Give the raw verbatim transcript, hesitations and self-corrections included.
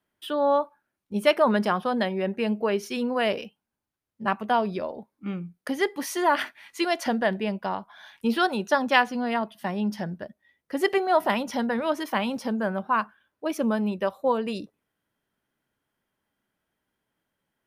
说你在跟我们讲说能源变贵是因为拿不到油，嗯，可是不是啊，是因为成本变高。你说你涨价是因为要反映成本，可是并没有反映成本。如果是反映成本的话，为什么你的获利